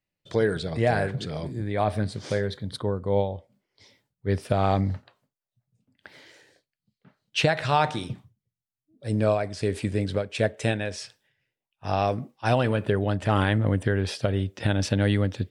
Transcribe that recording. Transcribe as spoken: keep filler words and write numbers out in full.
players out yeah, there. So the offensive players can score a goal. With um, Czech hockey, I know I can say a few things about Czech tennis. Um, I only went there one time. I went there to study tennis. I know you went to